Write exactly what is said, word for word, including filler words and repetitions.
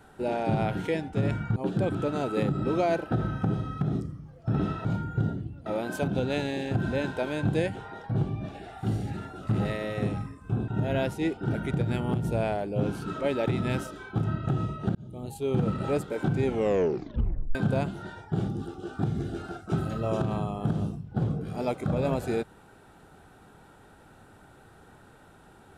la gente autóctona del lugar, avanzando le lentamente. Eh, ahora sí, aquí tenemos a los bailarines con su respectivo a lo, a lo que podemos identificar.